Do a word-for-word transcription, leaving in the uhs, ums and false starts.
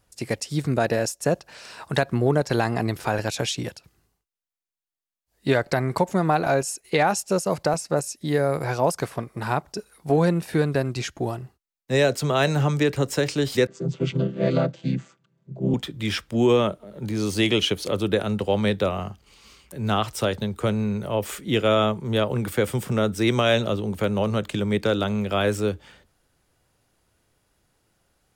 Investigativen bei der S Z und hat monatelang an dem Fall recherchiert. Jörg, dann gucken wir mal als erstes auf das, was ihr herausgefunden habt. Wohin führen denn die Spuren? Naja, zum einen haben wir tatsächlich jetzt inzwischen relativ gut die Spur dieses Segelschiffs, also der Andromeda, nachzeichnen können auf ihrer ja, ungefähr fünfhundert Seemeilen, also ungefähr neunhundert Kilometer langen Reise.